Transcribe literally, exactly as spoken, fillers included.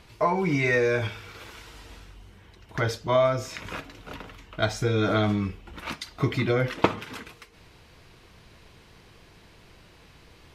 Oh yeah, Quest bars. That's the um, cookie dough.